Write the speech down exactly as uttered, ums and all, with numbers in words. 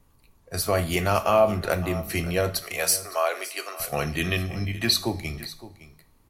Es war jener Abend, an dem Finja zum ersten Mal mit ihren Freundinnen in die Disco ging.